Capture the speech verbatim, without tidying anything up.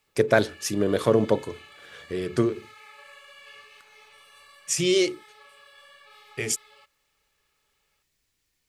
¿Qué tal? Si me mejoro un poco. Eh, tú, sí, es,